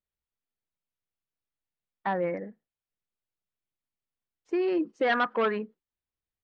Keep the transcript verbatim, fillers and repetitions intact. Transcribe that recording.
A ver. Sí, se llama Cody.